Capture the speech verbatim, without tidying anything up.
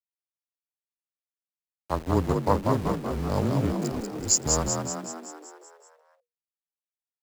Погода, погода, на улице весна.